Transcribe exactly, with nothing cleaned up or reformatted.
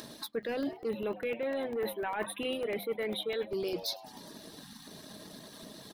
Hospital is located in this largely residential village.